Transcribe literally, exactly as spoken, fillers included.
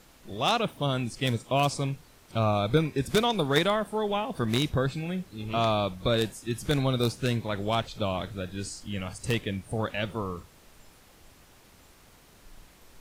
A lot of fun. This game is awesome. Uh, been it's been on the radar for a while for me personally, mm-hmm. uh, but it's it's been one of those things like Watch Dogs that just you know has taken forever.